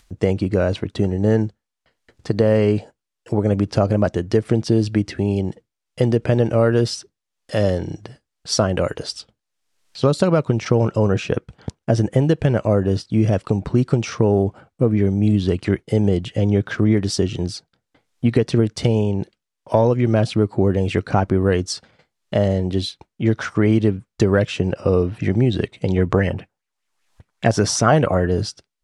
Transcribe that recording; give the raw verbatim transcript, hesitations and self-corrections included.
Thank you guys for tuning in. Today, we're going to be talking about the differences between independent artists and signed artists. So let's talk about control and ownership. As an independent artist, you have complete control over your music, your image, and your career decisions. You get to retain all of your master recordings, your copyrights, and just your creative direction of your music and your brand. As a signed artist,